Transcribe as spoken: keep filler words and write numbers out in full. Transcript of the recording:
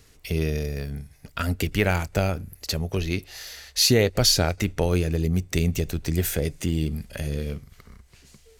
eh, anche pirata, diciamo così, si è passati poi a delle emittenti a tutti gli effetti eh,